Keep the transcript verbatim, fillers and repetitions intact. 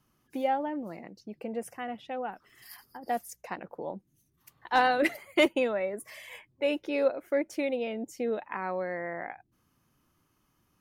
B L M land. You can just kind of show up. Uh, that's kind of cool. Um, anyways, thank you for tuning in to our